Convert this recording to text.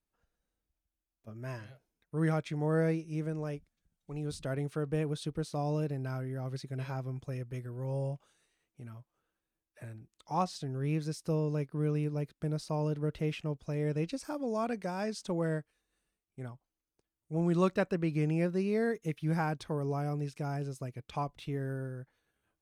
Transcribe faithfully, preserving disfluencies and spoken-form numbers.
But man, yeah. Rui Hachimura, even like when he was starting for a bit, was super solid, and now you're obviously going to have him play a bigger role, you know. And Austin Reeves is still like really like been a solid rotational player. They just have a lot of guys to where, you know, when we looked at the beginning of the year, if you had to rely on these guys as like a top tier